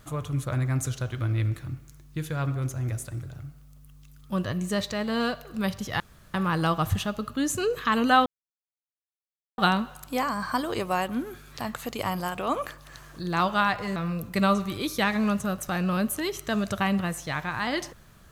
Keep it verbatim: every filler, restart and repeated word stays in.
Verantwortung für eine ganze Stadt übernehmen kann. Hierfür haben wir uns einen Gast eingeladen. Und an dieser Stelle möchte ich einmal Laura Fischer begrüßen. Hallo Laura. Ja, hallo ihr beiden. Danke für die Einladung. Laura ist ähm, genauso wie ich, Jahrgang neunzehnhundertzweiundneunzig, damit dreiunddreißig Jahre alt.